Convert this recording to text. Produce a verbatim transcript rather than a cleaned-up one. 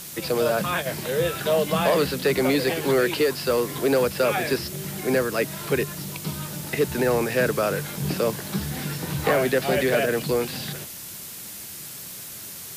Some of that. There is no liar. All of us have taken music when we were kids, so we know what's up. It's just we never like put it, hit the nail on the head about it. So yeah, we definitely do have that influence.